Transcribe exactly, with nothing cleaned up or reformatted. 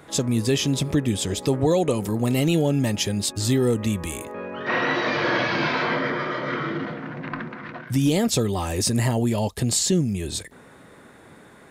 of musicians and producers the world over when anyone mentions zero D B. The answer lies in how we all consume music.